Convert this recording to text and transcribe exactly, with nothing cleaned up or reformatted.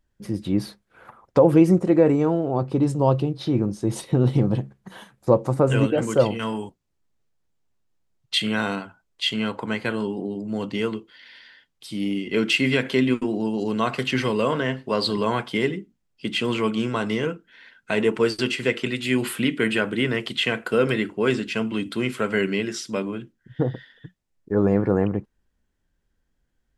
antes disso. Talvez entregariam aqueles Nokia antigos, não sei se você lembra. Só para fazer Eu lembro, ligação. tinha o. Tinha. Tinha. Como é que era o, o modelo? Que eu tive aquele. O, o Nokia tijolão, né? O azulão aquele. Que tinha um joguinho maneiro. Aí depois eu tive aquele de o flipper de abrir, né? Que tinha câmera e coisa. Tinha Bluetooth, infravermelho, esses bagulho. Eu lembro, eu lembro.